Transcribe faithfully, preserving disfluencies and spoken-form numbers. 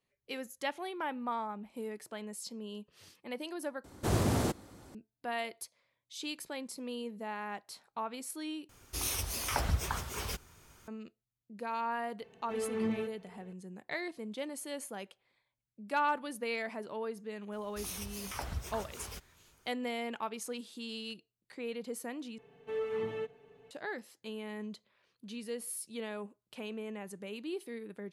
It was definitely my mom who explained this to me, and I think it was over, but she explained to me that obviously um, God obviously created the heavens and the earth in Genesis. Like, God was there, has always been, will always be, always. And then obviously he created his son Jesus to earth, and Jesus, you know, came in as a baby through the Virgin